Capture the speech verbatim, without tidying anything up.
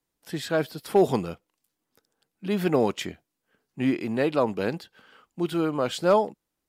Hij schrijft het volgende. Lieve Noortje, nu je in Nederland bent, moeten we maar snel